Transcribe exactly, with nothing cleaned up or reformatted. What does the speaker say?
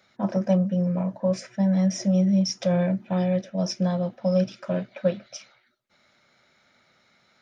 Other than being Marcos's finance minister, Barrett was never a political threat.